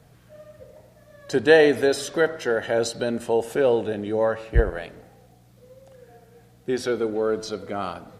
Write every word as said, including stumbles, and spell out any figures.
Today, this scripture has been fulfilled in your hearing. These are the words of God.